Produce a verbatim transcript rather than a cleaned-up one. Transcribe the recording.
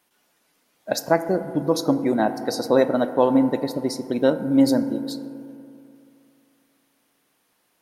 Es tracta d'un dels campionats que se celebren actualment d'aquesta disciplina més antics.